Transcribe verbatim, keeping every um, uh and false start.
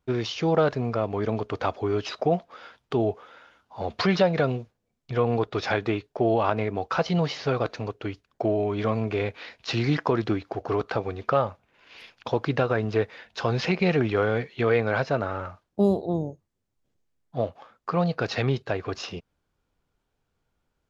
그 쇼라든가 뭐 이런 것도 다 보여주고 또 어, 풀장이랑 이런 것도 잘 돼 있고 안에 뭐 카지노 시설 같은 것도 있고 이런 게 즐길 거리도 있고 그렇다 보니까 거기다가 이제 전 세계를 여, 여행을 하잖아. 어, 어. 어, 그러니까 재미있다 이거지.